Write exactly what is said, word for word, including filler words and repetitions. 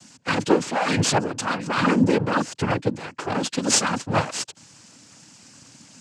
After flying several times behind their breath to make it back close to the southwest.